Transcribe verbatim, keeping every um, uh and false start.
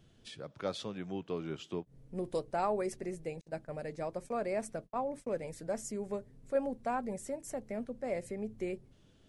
Aplicação de multa ao gestor. No total, o ex-presidente da Câmara de Alta Floresta, Paulo Florencio da Silva, foi multado em cento e setenta U P F M T.